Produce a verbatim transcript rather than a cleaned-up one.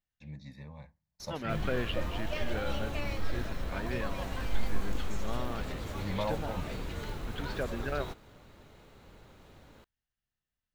Je me disais, ouais. Ça non, mais après, j'ai pu euh, m'avancer, ça peut arriver, hein. Tous les êtres humains, et justement, on peut tous faire des erreurs.